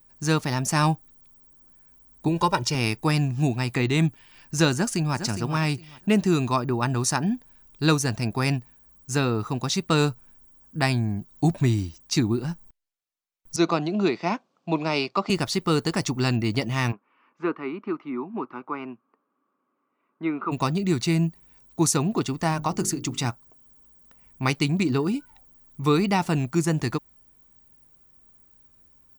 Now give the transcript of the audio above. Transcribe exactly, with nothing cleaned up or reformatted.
Giờ phải làm sao? Cũng có bạn trẻ quen ngủ ngày cày đêm, giờ giấc sinh hoạt chẳng giống ai nên thường gọi đồ ăn nấu sẵn. Lâu dần thành quen, giờ không có shipper, đành úp mì trừ bữa. Rồi còn những người khác, một ngày có khi gặp shipper tới cả chục lần để nhận hàng, giờ thấy thiếu thiếu một thói quen. Nhưng không có những điều trên, cuộc sống của chúng ta có thực sự trục trặc. Máy tính bị lỗi với đa phần cư dân thời công.